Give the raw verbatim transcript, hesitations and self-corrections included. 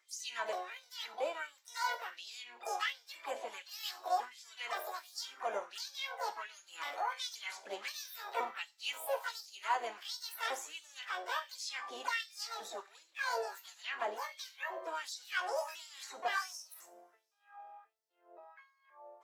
sino de bandera también que celebró el paso de la poesía colombiana o colonial. De las primeras en compartir su felicidad en redes ha sido la cantante Shakira en su cuenta en Instagram alienta pronto a su familia y a su país.